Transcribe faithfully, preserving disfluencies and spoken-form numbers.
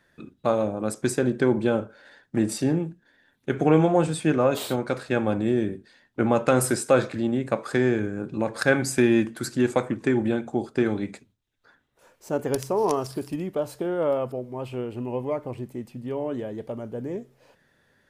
la, la spécialité ou bien médecine. Et pour le moment, je suis là, je suis en quatrième année. Le matin, c'est stage clinique. Après, euh, l'après-midi, c'est tout ce qui est faculté ou bien cours théorique. C'est intéressant hein, ce que tu dis parce que, euh, bon, moi je, je me revois quand j'étais étudiant il y a, il y a pas mal d'années.